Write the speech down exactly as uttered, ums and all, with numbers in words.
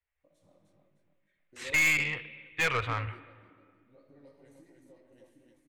Sí, tienes razón.